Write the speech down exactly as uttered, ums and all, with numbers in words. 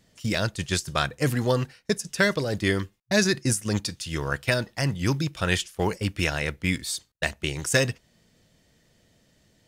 key out to just about everyone, it's a terrible idea, as it is linked to your account and you'll be punished for A P I abuse. That being said,